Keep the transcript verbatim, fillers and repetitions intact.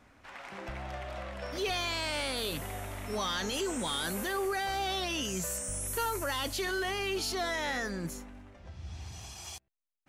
Yay! Wani won the race! Congratulations!